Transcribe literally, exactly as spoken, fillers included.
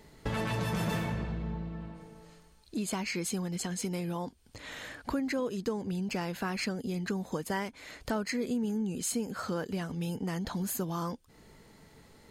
以下是新闻的详细内容。昆州一栋民宅发生严重火灾，导致一名女性和两名男童死亡。